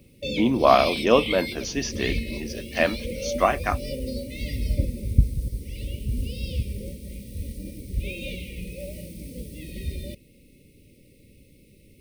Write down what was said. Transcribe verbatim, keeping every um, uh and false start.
Meanwhile, the old man persisted in his attempt to strike up.